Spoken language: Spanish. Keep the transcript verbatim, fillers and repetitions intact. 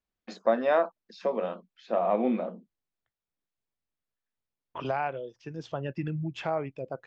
España sobran, o sea, abundan. Claro, es que en España tienen mucha hábitat.